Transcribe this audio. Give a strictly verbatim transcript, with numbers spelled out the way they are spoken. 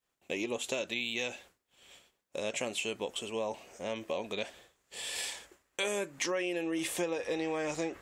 that you lost out of the uh, uh, transfer box as well. Um, but I'm gonna uh, drain and refill it anyway, I think.